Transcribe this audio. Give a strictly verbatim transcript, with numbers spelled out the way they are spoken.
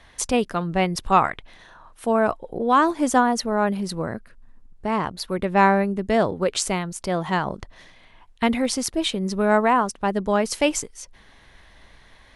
mistake on Ben's part, for while his eyes were on his work, Babs were devouring the bill which Sam still held, and her suspicions were aroused by the boys' faces.